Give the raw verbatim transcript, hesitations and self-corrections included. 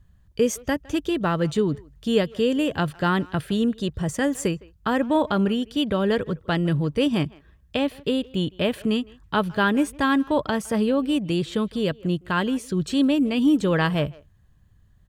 इस तथ्य के बावजूद कि अकेले अफ़गान अफ़ीम की फसल से अरबों अमरीकी डॉलर उत्पन्न होते हैं, एफ़ ए टी एफ़ ने अफ़गानिस्तान को असहयोगी देशों की अपनी काली सूची में नहीं जोड़ा है।